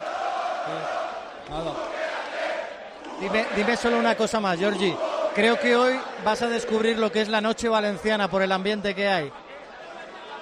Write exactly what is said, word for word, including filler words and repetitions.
Nada. Dime, dime solo una cosa más, Giorgi. Creo que hoy vas a descubrir lo que es la noche valenciana por el ambiente que hay.